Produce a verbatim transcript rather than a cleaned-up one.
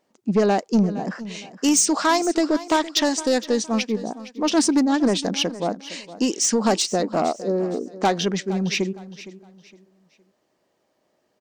i wiele innych. I słuchajmy tego tak często, jak to jest możliwe. Można sobie nagrać na przykład i słuchać tego, tak, żebyśmy nie musieli